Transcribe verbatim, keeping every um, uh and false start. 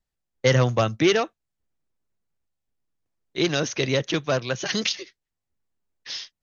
Era un vampiro y nos quería chupar la sangre.